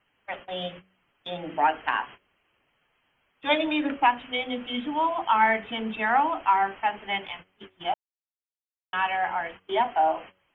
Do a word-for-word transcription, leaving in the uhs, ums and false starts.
currently being broadcast. Joining me this afternoon, as usual, are Jim Jarrell, our President and C E O, Matter, our C F O,